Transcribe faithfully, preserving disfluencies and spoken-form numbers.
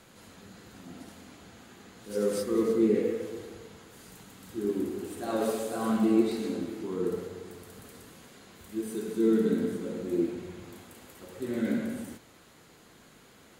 that are appropriate to establish foundation for this observance of the appearance